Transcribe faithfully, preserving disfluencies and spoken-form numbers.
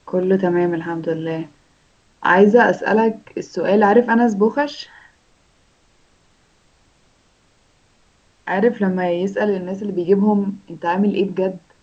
كله تمام الحمد لله. عايزة أسألك السؤال، عارف أنس بوخش؟ عارف لما يسأل الناس اللي بيجيبهم انت عامل ايه بجد؟